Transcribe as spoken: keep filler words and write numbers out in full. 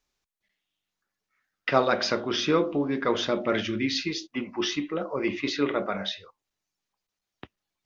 Que l'execució pugui causar perjudicis d'impossible o difícil reparació.